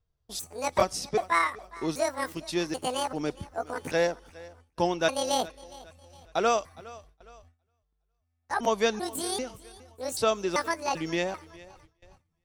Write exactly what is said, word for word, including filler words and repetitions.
Ne participez pas aux œuvres fructueuses des ténèbres, mais au contraire, condamnez-les. Alors, comme on vient de nous dire, nous sommes des enfants de la lumière.